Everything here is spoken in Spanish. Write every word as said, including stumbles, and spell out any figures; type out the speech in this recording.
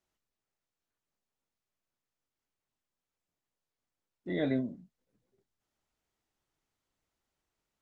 Sí, el,